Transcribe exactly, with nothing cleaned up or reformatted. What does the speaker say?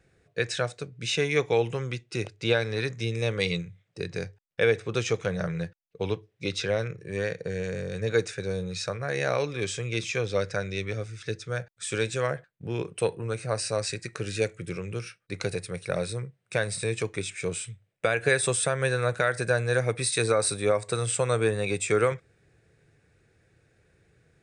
Etrafta bir şey yok, oldum bitti diyenleri dinlemeyin dedi. Evet, bu da çok önemli. Olup geçiren ve e, negatife dönen insanlar ya oluyorsun geçiyor zaten diye bir hafifletme süreci var. Bu toplumdaki hassasiyeti kıracak bir durumdur. Dikkat etmek lazım. Kendisine de çok geçmiş olsun. Berkay'a sosyal medyadan hakaret edenlere hapis cezası diyor. Haftanın son haberine geçiyorum.